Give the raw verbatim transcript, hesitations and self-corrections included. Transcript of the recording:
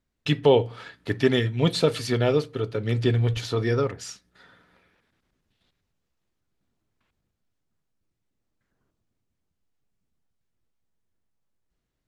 Equipo que tiene muchos aficionados, pero también tiene muchos odiadores.